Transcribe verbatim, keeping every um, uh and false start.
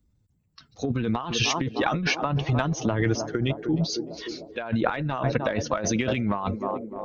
Problematisch spielt die angespannte Finanzlage des Königtums, da die Einnahmen vergleichsweise gering waren.